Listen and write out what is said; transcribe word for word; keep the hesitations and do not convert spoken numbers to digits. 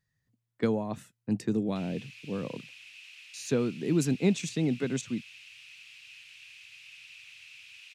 go off into the wide world. So it was an interesting and bittersweet